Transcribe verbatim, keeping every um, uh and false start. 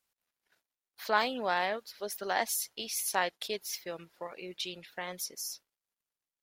Flying Wild was the last East Side Kids film for Eugene Francis.